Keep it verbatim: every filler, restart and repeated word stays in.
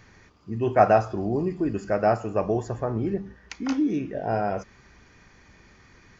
e do Cadastro Único e dos cadastros da Bolsa Família. E as